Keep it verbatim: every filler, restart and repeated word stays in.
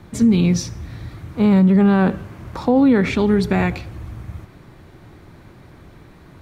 and knees, and you're gonna pull your shoulders back